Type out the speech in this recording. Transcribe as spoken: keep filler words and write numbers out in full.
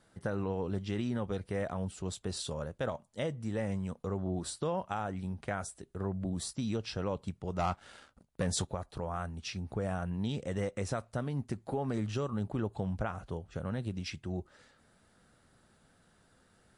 metallo leggerino perché ha un suo spessore, però è di legno robusto, ha gli incastri robusti, io ce l'ho tipo da penso quattro anni, cinque anni, ed è esattamente come il giorno in cui l'ho comprato, cioè non è che dici tu